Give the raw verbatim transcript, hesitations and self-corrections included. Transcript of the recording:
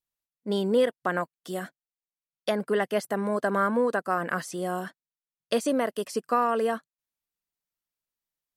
Niin nirppanokkia. En kyllä kestä muutamaa muutakaan asiaa. Esimerkiksi kaalia,